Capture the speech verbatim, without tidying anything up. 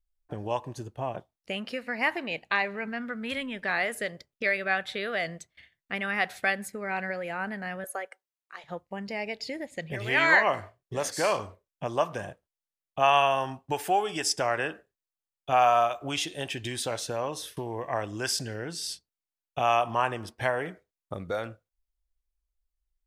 And welcome to the pod. Thank you for having me. I remember meeting you guys and hearing about you, and I know I had friends who were on early on, and I was like, I hope one day I get to do this, and here, and here we are. you are. Let's yes. go. I love that. Um, before we get started, uh, we should introduce ourselves for our listeners. Uh, my name is Perry. I'm Ben.